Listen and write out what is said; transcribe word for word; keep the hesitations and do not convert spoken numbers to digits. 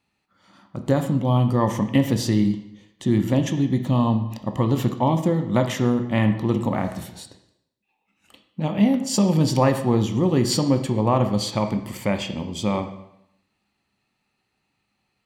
A deaf and blind girl from infancy to eventually become a prolific author, lecturer, and political activist. Now, Anne Sullivan's life was really similar to a lot of us helping professionals. Uh,